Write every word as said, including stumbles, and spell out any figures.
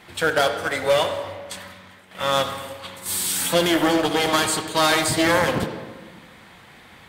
It turned out pretty well. Um, plenty of room to lay my supplies here, and